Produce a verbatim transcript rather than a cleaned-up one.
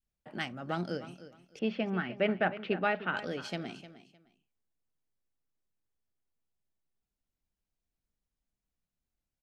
ไหนมาบ้างเอ่ยที่เชียงใหม่เป็นแบบทริปไหว้พระเอ่ยใช่ไหม